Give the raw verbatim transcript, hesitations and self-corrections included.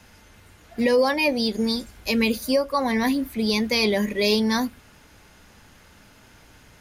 Logone-Birni emergió como el más influyente de los reinos